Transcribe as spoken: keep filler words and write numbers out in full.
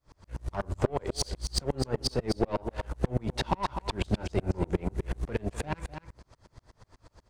our voice. Someone might say, well, when we talk, there's nothing moving, but in fact,